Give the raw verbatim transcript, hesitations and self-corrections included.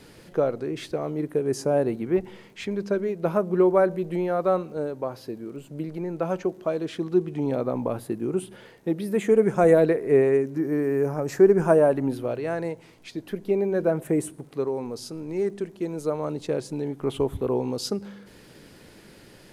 çıkardı, işte Amerika vesaire gibi. Şimdi tabii daha global bir dünyadan e, bahsediyoruz. Bilginin daha çok paylaşıldığı bir dünyadan bahsediyoruz. E, biz de şöyle bir hayale, e, e, şöyle bir hayalimiz var. Yani işte Türkiye'nin neden Facebook'ları olmasın? Niye Türkiye'nin zaman içerisinde Microsoft'ları olmasın?